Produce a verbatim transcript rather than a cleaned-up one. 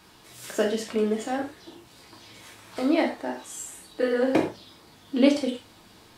because I just cleaned this out. And yeah, that's the litter